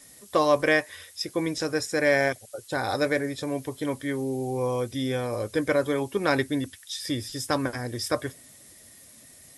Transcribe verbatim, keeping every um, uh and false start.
Ottobre si comincia ad essere, cioè ad avere diciamo un pochino più uh, di uh, temperature autunnali, quindi p- sì, si sta meglio, si sta più